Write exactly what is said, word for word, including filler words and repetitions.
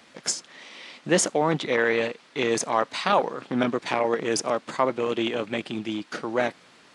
This orange area is our power. Remember, power is our probability of making the correct